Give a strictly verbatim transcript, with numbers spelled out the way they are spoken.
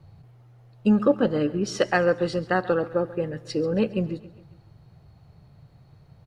In Coppa Davis ha rappresentato la propria nazione in